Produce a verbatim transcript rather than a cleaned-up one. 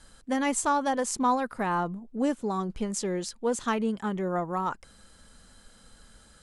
Then I saw that a smaller crab with long pincers was hiding under a rock.